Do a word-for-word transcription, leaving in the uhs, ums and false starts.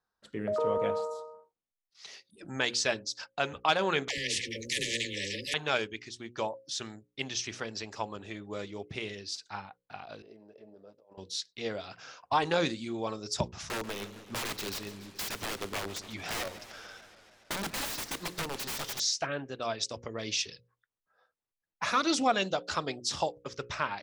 experience to our guests. It makes sense. Um, I don't want to embarrass you. I know because we've got some industry friends in common who were your peers at, uh, in, in the McDonald's era. I know that you were one of the top performing managers in several of the roles that you held. And because McDonald's is such a standardized operation, how does one end up coming top of the pack